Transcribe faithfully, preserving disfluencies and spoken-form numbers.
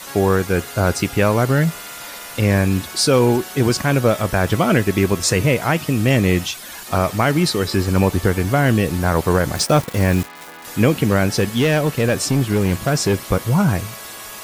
for the uh, T P L library. And so it was kind of a, a badge of honor to be able to say, hey, I can manage uh, my resources in a multi-threaded environment and not overwrite my stuff. And Note came around and said, yeah, okay, that seems really impressive, but why?